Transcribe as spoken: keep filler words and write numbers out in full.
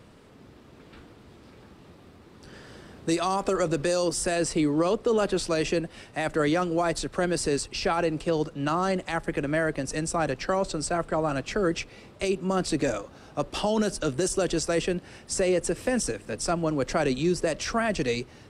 The author of the bill says he wrote the legislation after a young white supremacist shot and killed nine African Americans inside a Charleston, South Carolina church eight months ago. Opponents of this legislation say it's offensive that someone would try to use that tragedy